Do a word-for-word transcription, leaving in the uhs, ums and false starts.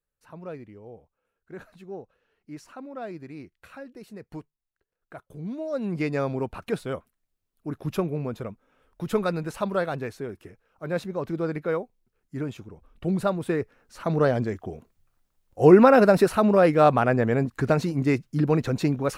사무라이들이요. 그래가지고 이 사무라이들이 칼 대신에 붓, 그러니까 공무원 개념으로 바뀌었어요. 우리 구청 공무원처럼. 구청 갔는데 사무라이가 앉아있어요. 이렇게. 안녕하십니까, 어떻게 도와드릴까요? 이런 식으로. 동사무소에 사무라이 앉아있고. 얼마나 그 당시에 사무라이가 많았냐면은 그 당시 이제 일본의 전체 인구가